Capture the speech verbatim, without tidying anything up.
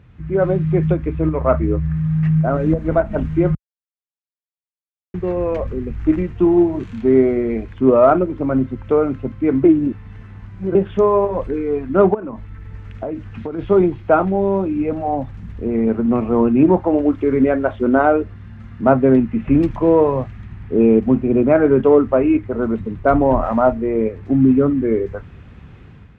Efectivamente, esto hay que hacerlo rápido. A medida que pasa el tiempo, el espíritu de ciudadano que se manifestó en septiembre, y eso eh, no es bueno. Hay, por eso instamos y hemos eh, nos reunimos como multigremial nacional, más de veinticinco eh, multigremiales de todo el país, que representamos a más de un millón de personas